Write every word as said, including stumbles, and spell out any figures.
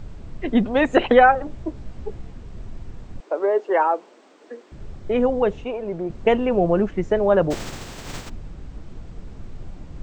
يتمسح يعني. ماشي يا عم. ايه هو الشيء اللي بيتكلم وملوش لسان ولا بق؟